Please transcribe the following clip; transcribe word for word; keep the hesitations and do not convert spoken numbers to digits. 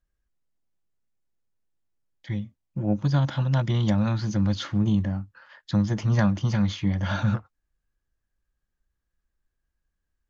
对，我不知道他们那边羊肉是怎么处理的，总之挺想挺想学的。